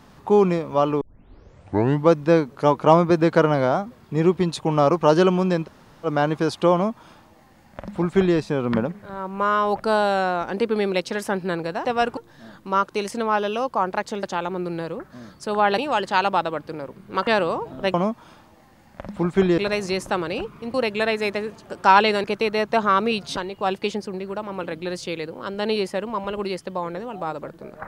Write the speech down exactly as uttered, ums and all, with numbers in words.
వాళ్ళు క్రమబద్ధ క్రమబద్ధీకరణగా నిరూపించుకున్నారు. ప్రజల ముందు ఎంత మేనిఫెస్టోను ఫుల్ఫిల్ చేసినారు మేడం? మా ఒక అంటే ఇప్పుడు మేము లెక్చరర్స్ అంటున్నాను కదా, ఇంతవరకు మాకు తెలిసిన వాళ్ళలో కాంట్రాక్చువల్ చాలా మంది ఉన్నారు. సో వాళ్ళని వాళ్ళు చాలా బాధపడుతున్నారు. మాకు ఫుల్ఫిల్ రెగ్యులరైజ్ చేస్తామని, ఇంకూ రెగ్యులరైజ్ అయితే కాలేదు అనికైతే ఏదైతే హామీ ఇచ్చి అన్ని క్వాలిఫికేషన్స్ ఉండి కూడా మమ్మల్ని రెగ్యులరైజ్ చేయలేదు. అందరినీ చేశారు, మమ్మల్ని కూడా చేస్తే బాగుండేది, వాళ్ళు బాధపడుతున్నారు.